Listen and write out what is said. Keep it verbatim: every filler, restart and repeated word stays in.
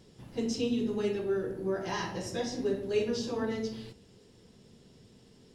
continue the way that we're, we're at, especially with labor shortage.